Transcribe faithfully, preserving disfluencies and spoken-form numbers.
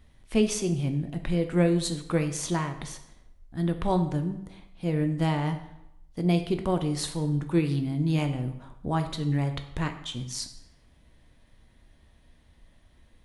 Facing him appeared rows of grey slabs, and upon them, here and there, the naked bodies formed green and yellow, white and red patches.